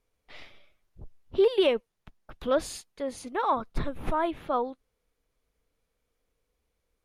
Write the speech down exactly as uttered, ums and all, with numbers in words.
Helioplus does not have five folds.